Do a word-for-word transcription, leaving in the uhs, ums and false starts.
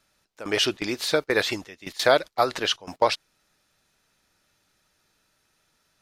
També s'utilitza per a sintetitzar altres compostos.